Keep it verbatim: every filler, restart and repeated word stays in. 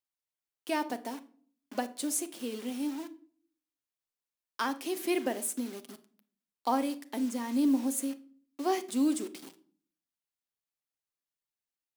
क्या पता बच्चों से खेल रहे हों। आंखें फिर बरसने लगी और एक अनजाने मोह से वह जूझ उठी।